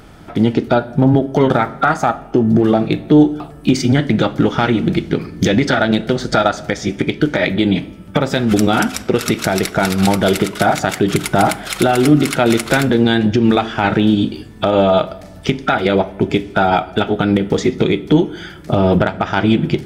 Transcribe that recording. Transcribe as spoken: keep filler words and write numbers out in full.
Artinya kita memukul rata satu bulan itu isinya tiga puluh hari begitu. Jadi cara ngitung secara spesifik itu kayak gini. Persen bunga, terus dikalikan modal kita satu juta, lalu dikalikan dengan jumlah hari uh, kita ya, waktu kita lakukan deposito itu uh, berapa hari begitu.